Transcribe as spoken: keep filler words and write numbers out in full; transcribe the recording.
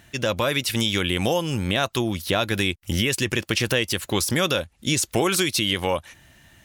и добавить в нее лимон, мяту, ягоды. Если предпочитаете вкус меда, используйте его.